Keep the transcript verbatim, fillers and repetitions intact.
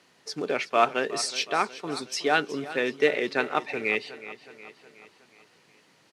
Muttersprache ist stark vom sozialen Umfeld der Eltern abhängig.